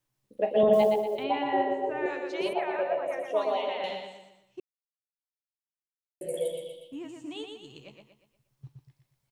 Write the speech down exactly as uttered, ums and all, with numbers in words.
And so Jacob, like I told you this, he is sneaky.